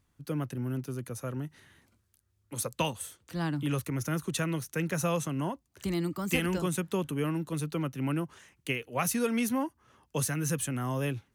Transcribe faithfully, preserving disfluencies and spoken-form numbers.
de matrimonio antes de casarme. O sea, todos. Claro. Y los que me están escuchando, estén casados o no, tienen un concepto. Tienen un concepto o tuvieron un concepto de matrimonio que o ha sido el mismo o se han decepcionado de él.